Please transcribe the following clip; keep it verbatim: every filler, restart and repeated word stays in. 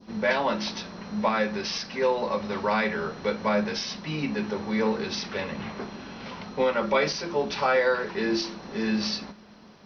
balanced by the skill of the rider, but by the speed that the wheel is spinning. When a bicycle tire is is